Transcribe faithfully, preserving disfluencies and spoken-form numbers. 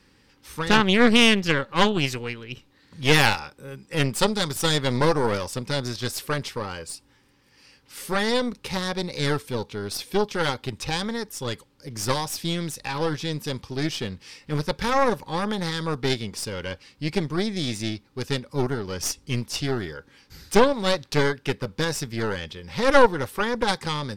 Fran- Tom, your hands are always oily. Yeah, and sometimes it's not even motor oil. Sometimes it's just French fries. Fram cabin air filters filter out contaminants like exhaust fumes, allergens, and pollution. And with the power of Arm and Hammer baking soda, you can breathe easy with an odorless interior. Don't let dirt get the best of your engine. Head over to Fram dot com and